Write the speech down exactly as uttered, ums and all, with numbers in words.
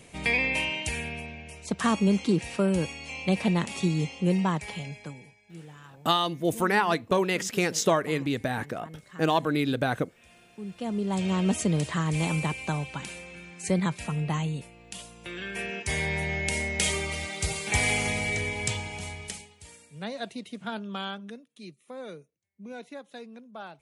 สภาพเงินกีบเฟ้อในขณะที่เงินบาทแข็งตัวอยู่ลาว Um well for now like Bo Nix can't start and be a backup and Auburn needed a backup อุ่นแก้วมีรายงานมาเสนอทานในอันดับต่อไปเชิญรับฟังได้ในอาทิตย์ที่ผ่านมาเงินกีบเฟ้อเมื่อเทียบใส่เงินบาท